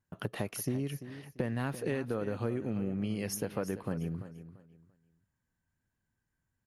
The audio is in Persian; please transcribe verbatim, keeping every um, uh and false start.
تکثیر به نفع داده‌های عمومی استفاده کنیم.